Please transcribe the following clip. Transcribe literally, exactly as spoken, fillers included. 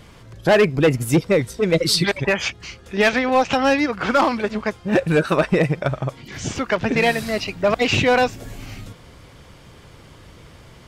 Шарик, блядь, где? Где мячик? Я, ж, я же его остановил, куда он, блядь, уходит? Сука, потеряли мячик, давай еще раз.